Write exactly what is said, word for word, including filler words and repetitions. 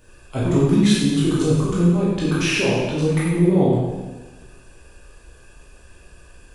I got all these things because I thought I might take a shot as I came along.